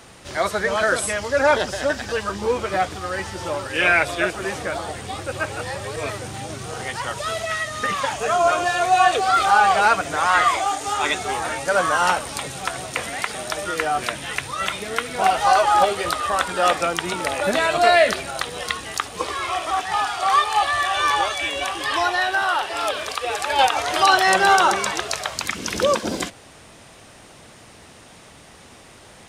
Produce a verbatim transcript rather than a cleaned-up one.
I also didn't no, curse. Okay. We're going to have to surgically remove it after the race is over. Yeah, so for these customers. I got sharp. I have a knot. I got two of them. I got a knot. Okay, um, yeah. Hulk Hogan Crocodile Dundee night. Natalie! Come on, Anna! Come on, Anna! Woo!